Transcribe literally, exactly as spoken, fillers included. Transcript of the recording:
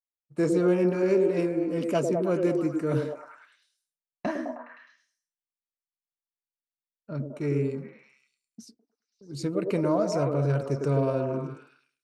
Te estoy poniendo el, el, el caso hipotético. Ok. Sí, porque no vas a pasarte todo.